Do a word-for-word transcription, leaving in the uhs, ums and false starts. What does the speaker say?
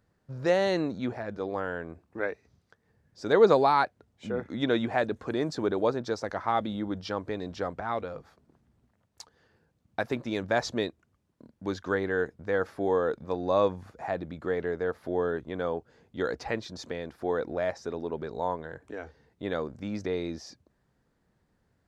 then you had to learn. Right. So there was a lot, sure. you know, you had to put into it. It wasn't just like a hobby you would jump in and jump out of. I think the investment was greater, therefore the love had to be greater, therefore, you know, your attention span for it lasted a little bit longer. Yeah. You know, these days,